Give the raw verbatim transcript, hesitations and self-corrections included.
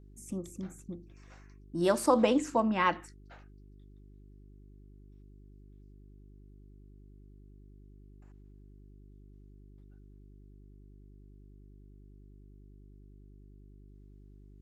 Sim, sim, sim. E eu sou bem esfomeada.